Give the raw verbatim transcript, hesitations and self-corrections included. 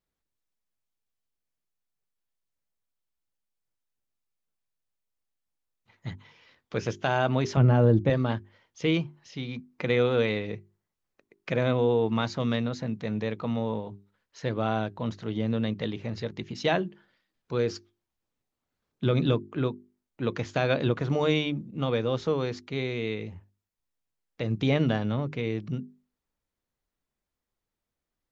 Pues está muy sonado el tema. Sí, sí, creo, eh, creo más o menos entender cómo se va construyendo una inteligencia artificial. Pues lo, lo, lo, lo que está, lo que es muy novedoso es que te entienda, ¿no? Que